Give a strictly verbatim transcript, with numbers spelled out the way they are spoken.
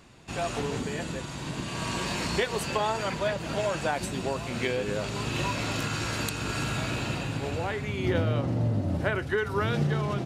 Up a little bit, but it was fun. I'm glad the car is actually working good. Yeah. Well, Whitey uh, had a good run going.